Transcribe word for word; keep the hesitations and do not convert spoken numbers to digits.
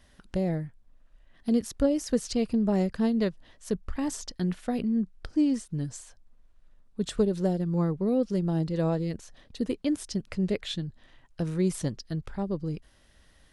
bear, and its place was taken by a kind of suppressed and frightened pleasedness, which would have led a more worldly-minded audience to the instant conviction of recent and probably